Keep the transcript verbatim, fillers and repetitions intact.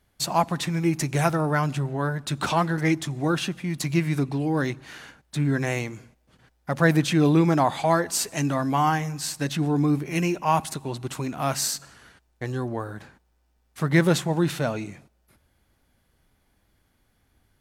this opportunity to gather around your word, to congregate, to worship you, to give you the glory to your name. I pray that you illumine our hearts and our minds, that you remove any obstacles between us and your word. Forgive us where we fail you.